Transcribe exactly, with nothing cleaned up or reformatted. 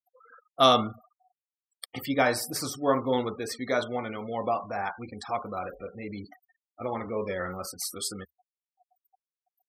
Um, if you guys, this is where I'm going with this. If you guys want to know more about that, we can talk about it, but maybe I don't want to go there unless it's there's some